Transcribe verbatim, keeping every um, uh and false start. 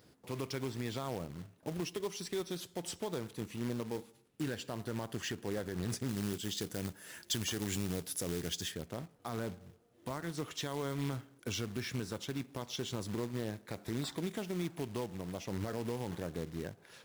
To, do czego zmierzałem, oprócz tego wszystkiego, co jest pod spodem w tym filmie, no bo ileż tam tematów się pojawia, między innymi oczywiście ten, czym się różnimy od całej reszty świata, ale bardzo chciałem, żebyśmy zaczęli patrzeć na zbrodnię katyńską i każdą jej podobną, naszą narodową tragedię